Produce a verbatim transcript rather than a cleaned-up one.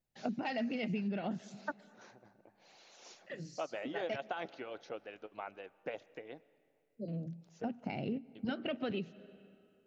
Poi alla fine si ingrossa. Vabbè, io in realtà Vabbè. anch'io ho delle domande per te. Mm, Se ok, non troppo difficile.